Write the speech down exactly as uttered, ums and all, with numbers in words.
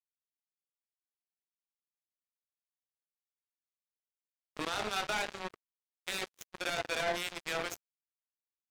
ثم أما بعد برادرانی